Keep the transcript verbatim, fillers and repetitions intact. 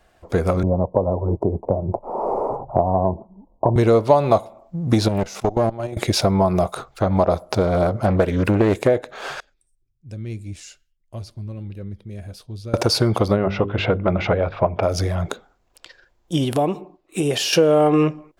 Például ilyen a paleolit étrend. Amiről vannak bizonyos fogalmaink, hiszen vannak fennmaradt emberi ürülékek, de mégis azt gondolom, hogy amit mi ehhez hozzáteszünk, az nagyon sok esetben a saját fantáziánk. Így van, és